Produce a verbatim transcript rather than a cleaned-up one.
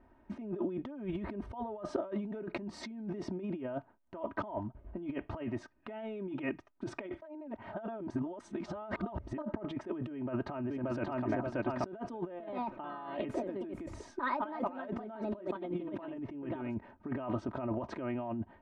Everything that we do, you can follow us, uh, you can go to consume this media dot com and you get play this game, you get escape the projects that we're doing by the time this episode comes out. So that's all there. Uh, it's, it's, it's, it's, it's, it's a nice place to find anything we're doing, regardless of kind of what's going on